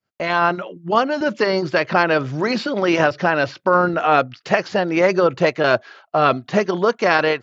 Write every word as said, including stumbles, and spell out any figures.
And one of the things that kind of recently has kind of spurred uh, Tech San Diego to take a um, take a look at it